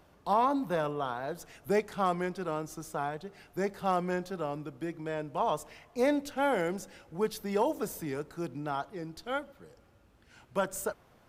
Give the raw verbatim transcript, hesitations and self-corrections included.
on their lives. They commented on society. They commented on the big man boss in terms which the overseer could not interpret. But so